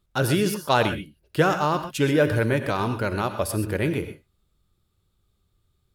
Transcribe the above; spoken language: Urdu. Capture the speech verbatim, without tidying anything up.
عزیز قاری، کیا آپ چڑیا گھر میں کام کرنا پسند کریں گے؟